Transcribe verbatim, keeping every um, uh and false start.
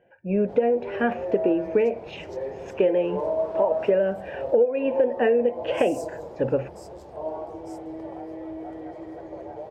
You don't have to be rich, skinny, popular, or even own a cape to perform.